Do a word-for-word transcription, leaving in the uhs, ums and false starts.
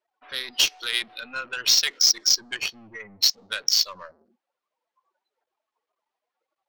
Page played another six exhibition games that summer.